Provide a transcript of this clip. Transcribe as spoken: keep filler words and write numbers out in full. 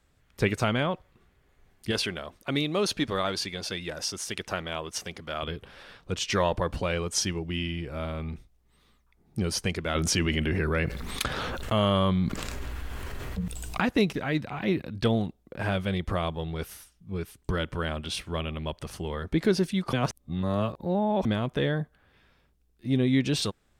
Take a timeout? Yes or no? I mean, most people are obviously going to say yes. Let's take a timeout. Let's think about it. Let's draw up our play. Let's see what we, um, you know, let's think about it and see what we can do here, right? Um, I think I I don't have any problem with with Brett Brown just running him up the floor, because if you class him out there, you know, you're just